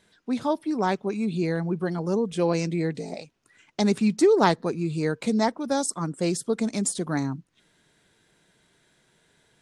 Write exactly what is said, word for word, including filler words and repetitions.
We hope you like what you hear and we bring a little joy into your day. And if you do like what you hear, connect with us on Facebook and Instagram.